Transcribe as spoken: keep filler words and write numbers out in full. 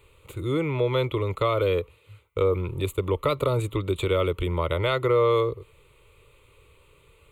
în momentul în care este blocat tranzitul de cereale prin Marea Neagră,